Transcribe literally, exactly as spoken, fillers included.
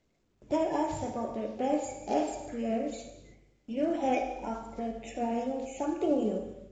Tell us about the best experience you had after trying something new.